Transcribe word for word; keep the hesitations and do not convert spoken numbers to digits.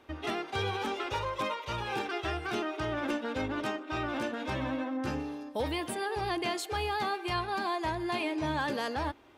O viață de-aș mai avea, la la la la la,